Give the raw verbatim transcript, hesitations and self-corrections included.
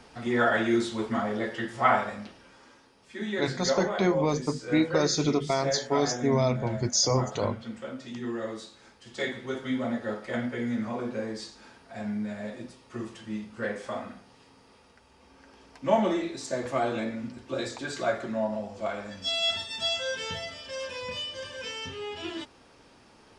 gear I use with my electric violin. A few years Retrospective ago, was the precursor to the band's first new album with Surf Dog. one hundred twenty euros to take it with me when I go camping in holidays, and uh, it proved to be great fun. Normally a stake violin, it plays just like a normal violin.